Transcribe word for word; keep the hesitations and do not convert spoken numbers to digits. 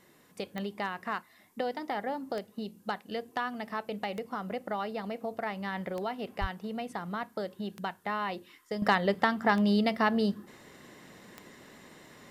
เจ็ดนาฬิกาค่ะโดยตั้งแต่เริ่มเปิดหีบบัตรเลือกตั้งนะคะเป็นไปด้วยความเรียบร้อยยังไม่พบรายงานหรือว่าเหตุการณ์ที่ไม่สามารถเปิดหีบบัตรได้ซึ่งการเลือกตั้งครั้งนี้นะคะมี